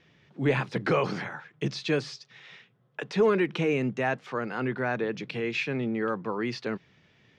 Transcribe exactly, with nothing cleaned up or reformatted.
we have to go there. It's just two hundred K in debt for an undergrad education and you're a barista.